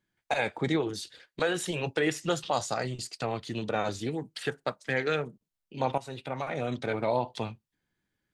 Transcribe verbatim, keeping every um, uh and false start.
É, curioso. Mas assim, o preço das passagens que estão aqui no Brasil, você pa- pega uma passagem para Miami, para Europa.